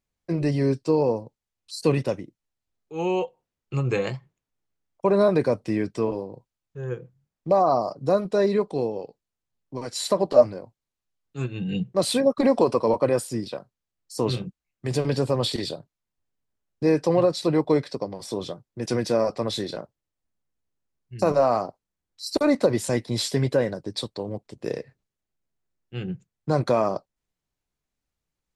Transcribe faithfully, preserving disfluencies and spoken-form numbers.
で言うと、一人旅。お、なんで？これなんでかっていうと、うん。まあ、団体旅行はしたことあるのよ。うんうんうん。まあ、修学旅行とか分かりやすいじゃん。そうじゃん。うん。めちゃめちゃ楽しいじゃん。で、友達と旅行行くとかもそうじゃん。めちゃめちゃ楽しいじゃん。うん。ただ、一人旅最近してみたいなってちょっと思ってて、うん。なんか、